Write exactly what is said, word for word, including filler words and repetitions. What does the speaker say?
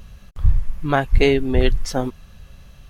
Mackay made some